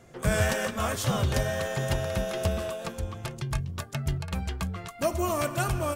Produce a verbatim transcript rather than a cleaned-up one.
ẹ má ṣọ̀lẹ. gbogbo ọ̀dọ́ mọ̀.